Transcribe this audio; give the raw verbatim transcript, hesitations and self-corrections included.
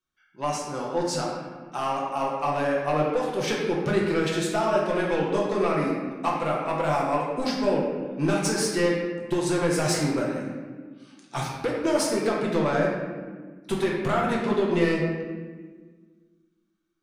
vlastného otca, ale, ale Boh to všetko prikryl, ešte stále to nebol dokonalý Abra, Abraham, ale už bol na ceste do zeme zasľúbenej. A v pätnástej kapitole, toto je pravdepodobne